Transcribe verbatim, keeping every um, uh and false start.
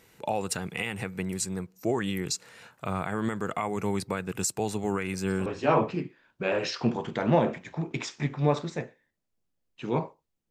all the time and have been using them for years. Uh, I remembered I would always buy the disposable razors. On va se dire, ah ok, ben, je comprends totalement, et puis du coup, explique-moi ce que c'est. Tu vois?